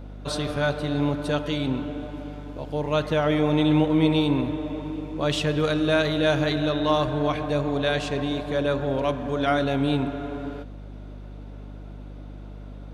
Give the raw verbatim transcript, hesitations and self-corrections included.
صفات المتقين وقرة أعين المؤمنين، وأشهد أن لا إله إلا الله وحده لا شريك له رب العالمين